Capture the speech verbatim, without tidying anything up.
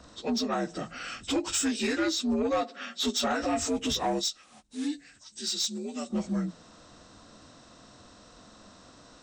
und so weiter. Druckt für jedes Monat so zwei, drei Fotos aus, die dieses Monat nochmal